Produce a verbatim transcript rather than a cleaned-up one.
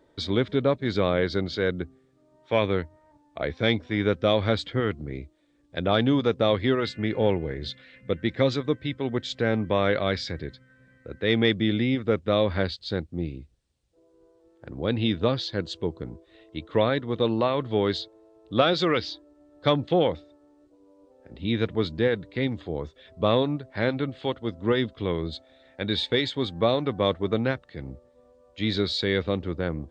lifted up his eyes and said, Father, I thank thee that thou hast heard me, and I knew that thou hearest me always, but because of the people which stand by I said it, that they may believe that thou hast sent me. And when he thus had spoken, he cried with a loud voice, Lazarus, come forth. And he that was dead came forth, bound hand and foot with grave clothes, and his face was bound about with a napkin. Jesus saith unto them,